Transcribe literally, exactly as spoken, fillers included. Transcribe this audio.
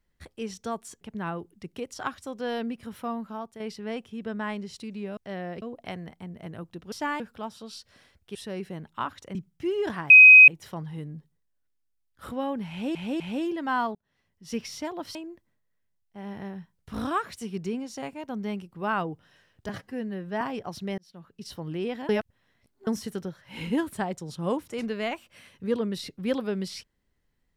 is dat ik heb nou de kids achter de microfoon gehad deze week hier bij mij in de studio. Uh, en, en, en ook de brugklassers, zeven en acht. En die puurheid van hun. Gewoon he- he- helemaal zichzelf zijn. Uh, prachtige dingen zeggen. Dan denk ik, wauw, daar kunnen wij als mens nog iets van leren. Ja. Dan zit er heel de tijd ons hoofd in de weg. Willen, mis- willen we misschien